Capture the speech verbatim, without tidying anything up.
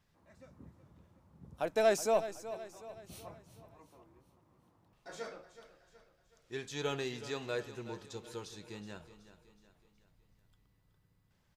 갈 때가 있어. 일주일 안에 이 지역 나이트들 모두 접수할 수 있겠냐?